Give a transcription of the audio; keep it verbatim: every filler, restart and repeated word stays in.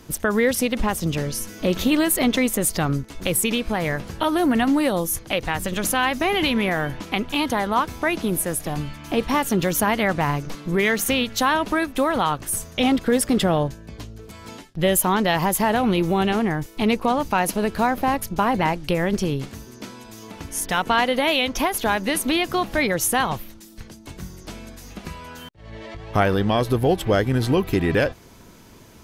For rear-seated passengers, a keyless entry system, a C D player, aluminum wheels, a passenger side vanity mirror, an anti-lock braking system, a passenger side airbag, rear seat child-proof door locks, and cruise control. This Honda has had only one owner, and it qualifies for the Carfax buyback guarantee. Stop by today and test drive this vehicle for yourself. Hiley Mazda Volkswagen is located at